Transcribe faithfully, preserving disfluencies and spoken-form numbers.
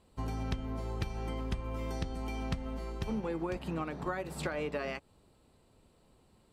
We're working on a Great Australia Day